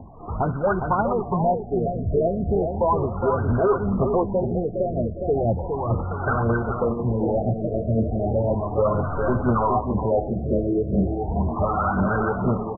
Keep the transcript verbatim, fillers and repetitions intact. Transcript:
As one final semester, going to his father's George Morton before taking his family to stay at family to take him to the American American American American American American American American